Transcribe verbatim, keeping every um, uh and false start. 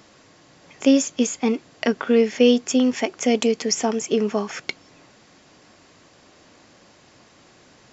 This is an aggravating factor due to sums involved.